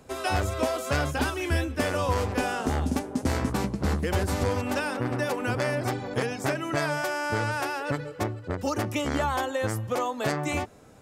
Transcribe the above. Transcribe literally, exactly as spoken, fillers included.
Estas cosas a mi mente loca, que me escondan de una vez el celular, porque ya les prometí